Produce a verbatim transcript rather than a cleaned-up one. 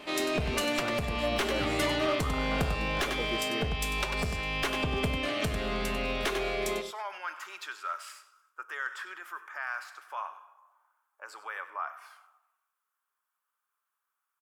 Psalm one teaches us that there are two different paths to follow as a way of life.